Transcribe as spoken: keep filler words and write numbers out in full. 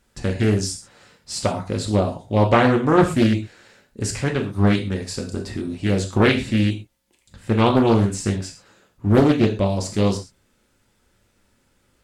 to his stock as well. While Byron Murphy is kind of a great mix of the two. He has great feet, phenomenal instincts, really good ball skills,